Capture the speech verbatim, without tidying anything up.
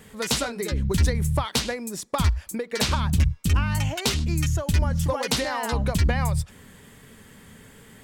a Sunday with J Fox, name the spot, make it hot. I hate E so much. Throw right it down, now. Hook up, bounce.